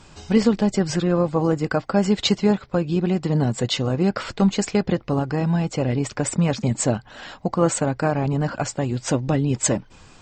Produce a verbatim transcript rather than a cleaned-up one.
В результате взрыва во Владикавказе в четверг погибли двенадцать человек, в том числе предполагаемая террористка-смертница. Около сорока раненых остаются в больнице.